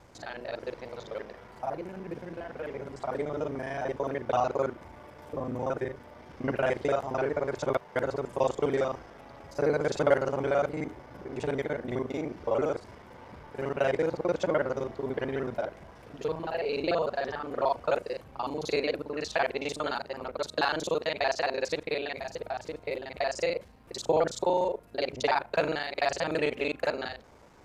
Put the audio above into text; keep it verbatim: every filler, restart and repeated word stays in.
and everything was good. Starting में different land try किया, starting में मतलब मैं आई पॉइंट डार्क और नोआ थे, मैं ट्राई किया, हमारे लिए काफी अच्छा बैठा था, फर्स्ट को लिया, सर काफी अच्छा बैठा था, मुझे लगा कि we should get new team bowlers, फिर मैं ट्राई किया तो सब अच्छा बैठा था, तो we continue with that. जो हमारा एरिया होता है जहाँ हम ड्रॉप करते हैं, हम उस एरिया पे पूरी स्ट्रैटेजीज बनाते हैं, हमारे पास प्लान्स होते हैं कैसे एग्रेसिव खेलना है, कैसे पैसिव खेलना है, कैसे स्क्वाड्स को लाइक जैक करना है, कैसे हमें रिट्रीट करना है.